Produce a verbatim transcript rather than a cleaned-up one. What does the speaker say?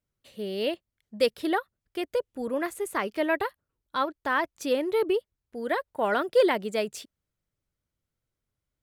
ହେ, ଦେଖିଲ କେତେ ପୁରୁଣା ସେ ସାଇକେଲଟା, ଆଉ ତା' ଚେନ୍‌ରେ ବି ପୂରା କଳଙ୍କି ଲାଗିଯାଇଛି ।